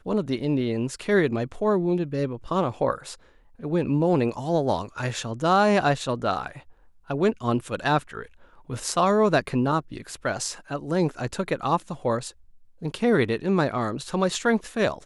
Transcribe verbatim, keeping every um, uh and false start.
One of the Indians carried my poor wounded babe upon a horse. It went moaning all along, "I shall die, I shall die." I went on foot after it, with sorrow that cannot be expressed. At length I took it off the horse, and carried it in my arms till my strength failed.